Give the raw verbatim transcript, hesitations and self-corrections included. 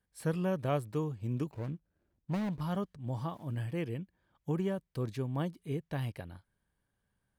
ᱥᱚᱨᱚᱞᱟ ᱫᱟᱥ ᱫᱚ ᱦᱤᱱᱫᱩ ᱠᱷᱚᱱ ᱢᱚᱦᱟᱵᱷᱟᱨᱚᱛ ᱢᱚᱦᱟ ᱚᱱᱚᱬᱦᱮ ᱨᱮᱱ ᱳᱲᱤᱭᱟ ᱛᱚᱨᱡᱚᱢᱟᱭᱤᱡ ᱮ ᱛᱟᱦᱮᱸ ᱠᱟᱱᱟ ᱾